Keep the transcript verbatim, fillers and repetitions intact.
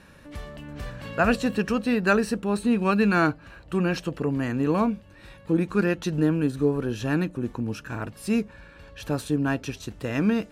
Danas ćete čuti da li se posljednjih godina tu nešto promenilo, koliko reči dnevno izgovore žene, koliko muškarci, šta su im najčešće teme